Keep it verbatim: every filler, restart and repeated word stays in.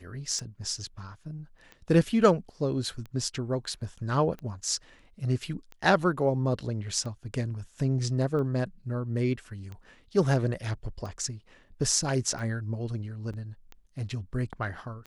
Mary," said Missus Boffin, "that if you don't close with Mister Rokesmith now at once, and if you ever go a-muddling yourself again with things never meant nor made for you, you'll have an apoplexy, besides iron molding your linen, and you'll break my heart."